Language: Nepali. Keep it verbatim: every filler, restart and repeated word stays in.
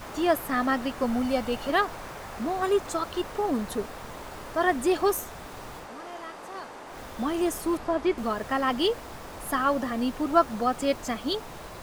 वित्तीय सामग्रीको मूल्य देखेर म अलि चकित पो हुन्छु। तर जे होस्, मलाई लाग्छ मैले सुसज्जित घरका लागि सावधानीपूर्वक बजेट चाहिँ